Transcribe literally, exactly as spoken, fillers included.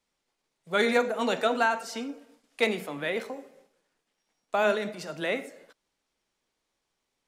Ik wil jullie ook de andere kant laten zien. Kenny van Wegel, Paralympisch atleet.